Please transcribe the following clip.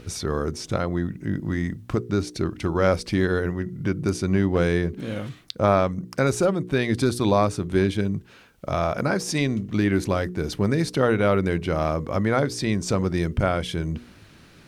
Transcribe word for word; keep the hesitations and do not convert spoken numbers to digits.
or it's time we we put this to, to rest here and we did this a new way. Yeah. Um, and a seventh thing is just a loss of vision. Uh, and I've seen leaders like this. When they started out in their job, I mean, I've seen some of the impassioned